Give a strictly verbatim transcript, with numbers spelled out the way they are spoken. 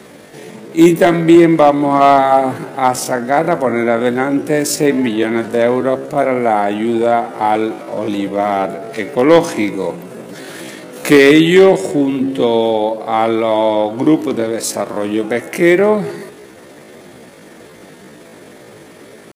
Y también vamos a, a sacar, a poner adelante seis millones de euros para la ayuda al olivar ecológico, que ello junto a los grupos de desarrollo pesquero